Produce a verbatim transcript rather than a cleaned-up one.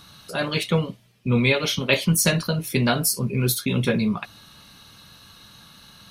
Einrichtungen, numerischen Rechenzentren, Finanz- und Industrieunternehmen ein.